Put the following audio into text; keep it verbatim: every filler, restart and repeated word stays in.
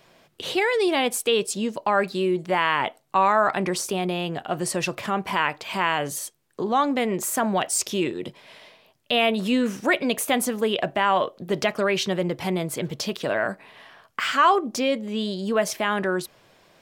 Here in the United States, you've argued that our understanding of the social compact has long been somewhat skewed. And you've written extensively about the Declaration of Independence in particular. How did the U S founders